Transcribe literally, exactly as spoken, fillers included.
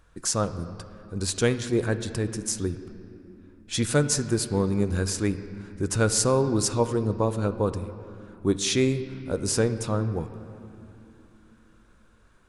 excitement, and a strangely agitated sleep. She fancied this morning in her sleep that her soul was hovering above her body, which she, at the same time, was.